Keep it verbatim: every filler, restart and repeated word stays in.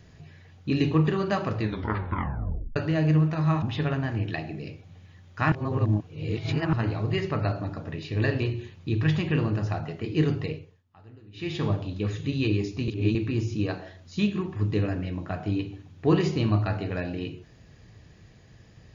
ಇಲ್ಲಿ ಕೊಟ್ಟಿರುವಂತಹ ಪ್ರತಿಯೊಂದು ಸ್ಪರ್ಧೆಯಾಗಿರುವಂತಹ ಅಂಶಗಳನ್ನು ನೀಡಲಾಗಿದೆ. ಕಾನೂನು ಯಾವುದೇ ಸ್ಪರ್ಧಾತ್ಮಕ ಪರೀಕ್ಷೆಗಳಲ್ಲಿ ಈ ಪ್ರಶ್ನೆ ಕೇಳುವಂತಹ ಸಾಧ್ಯತೆ ಇರುತ್ತೆ. ಅದರಲ್ಲೂ ವಿಶೇಷವಾಗಿ F D A, S D A, A P S ಸಿಯ ಸಿ ಗ್ರೂಪ್ ಹುದ್ದೆಗಳ ನೇಮಕಾತಿ, ಪೊಲೀಸ್ ನೇಮಕಾತಿಗಳಲ್ಲಿ